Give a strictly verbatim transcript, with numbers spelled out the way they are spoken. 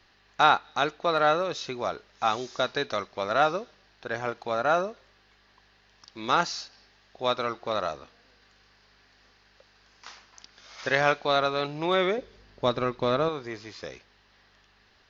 A al cuadrado es igual a un cateto al cuadrado, tres al cuadrado, más cuatro al cuadrado. tres al cuadrado es nueve, cuatro al cuadrado es dieciséis.